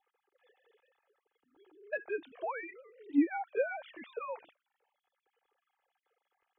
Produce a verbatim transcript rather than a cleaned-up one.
At this point, you have to ask yourself,